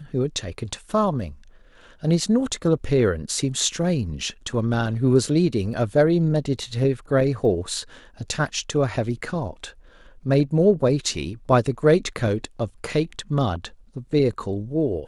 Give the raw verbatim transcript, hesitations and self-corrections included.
who had taken to farming, and his nautical appearance seemed strange to a man who was leading a very meditative grey horse attached to a heavy cart, made more weighty by the great coat of caked mud the vehicle wore.